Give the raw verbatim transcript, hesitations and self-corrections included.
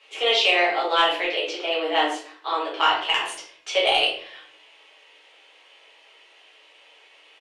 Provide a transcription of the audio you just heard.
She's going to share a lot of her day-to-day with us on the podcast today.